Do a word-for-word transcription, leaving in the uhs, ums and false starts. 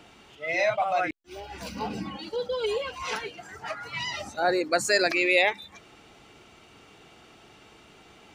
सारी बसें लगी हुई है।